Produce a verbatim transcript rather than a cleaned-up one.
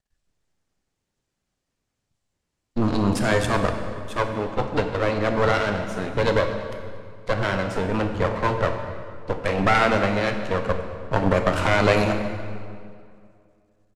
อืมอืมใช่ชอบแบบชอบดูพวกดึกอะไรเงี้ยเวลาอ่านหนังสือก็จะแบบจะหาหนังสือที่มันเกี่ยวข้องกับตกแต่งบ้านอะไรเงี้ยเกี่ยวกับออกแบบอาคารอะไรเงี้ย